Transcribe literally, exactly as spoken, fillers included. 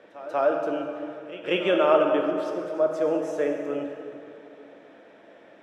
regionalen Berufsinformationszentren